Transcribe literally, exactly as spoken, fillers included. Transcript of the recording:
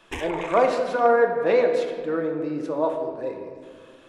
And prices are advanced during these awful days.